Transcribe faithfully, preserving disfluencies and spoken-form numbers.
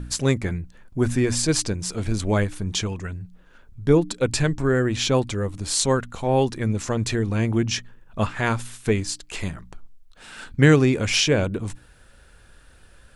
Lincoln, with the assistance of his wife and children, built a temporary shelter of the sort called in the frontier language a half-faced camp, merely a shed of